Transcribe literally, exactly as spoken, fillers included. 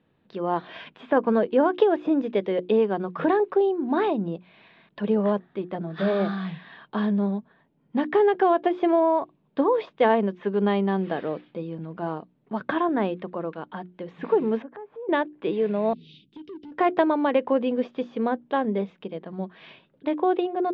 は実はこの夜明けを信じてという映画のクランクイン前に撮り終わっていたので、あのなかなか私もどうして愛の償いなんだろうっていうのがわからないところがあって、すごい難しいなっていうのを抱えたままレコーディングしてしまったんですけれども、レコーディングの